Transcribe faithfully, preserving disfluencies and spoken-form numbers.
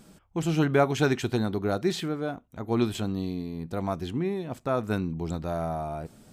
Ωστόσο ο Ολυμπιακός έδειξε ότι θέλει να τον κρατήσει, βέβαια. Ακολούθησαν οι τραυματισμοί. Αυτά δεν μπορεί να τα